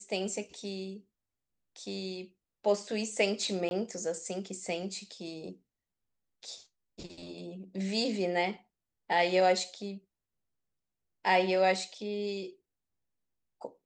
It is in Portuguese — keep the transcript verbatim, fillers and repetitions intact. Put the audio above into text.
existência que, que possui sentimentos, assim, que sente, que, que vive, né? Aí eu acho que... Aí eu acho que...